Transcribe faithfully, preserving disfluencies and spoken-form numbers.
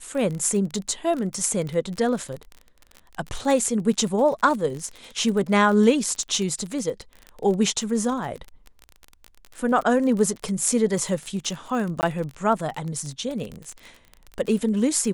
friend seemed determined to send her to Delaford, a place in which of all others she would now least choose to visit or wish to reside. For not only was it considered as her future home by her brother and Missus Jennings, but even Lucy